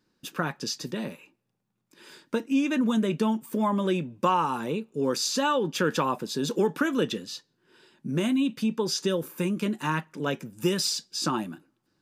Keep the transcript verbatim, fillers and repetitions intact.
practiced today. But even when they don't formally buy or sell church offices or privileges, many people still think and act like this Simon.